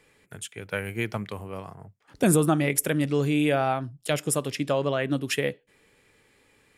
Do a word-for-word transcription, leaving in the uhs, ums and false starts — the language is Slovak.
Značky, tak je tam toho veľa. No. Ten zoznam je extrémne dlhý a ťažko sa to číta, oveľa jednoduchšie.